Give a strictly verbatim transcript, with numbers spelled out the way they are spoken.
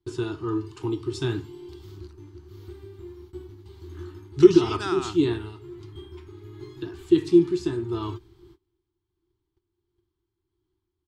or twenty percent. We got a Poochyena. That fifteen percent though.